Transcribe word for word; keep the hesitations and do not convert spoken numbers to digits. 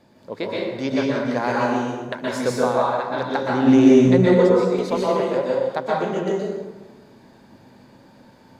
Okay? okay? Dia, dia nak gali, nak disebar, nak letak lilin. And the worst thing is, tapi benda tu